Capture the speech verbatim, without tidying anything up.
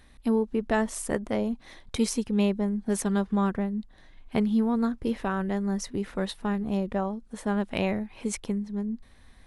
"It will be best," said they, "to seek Mabon, the son of Modron, and he will not be found unless we first find Eadbald, the son of Aer, his kinsman."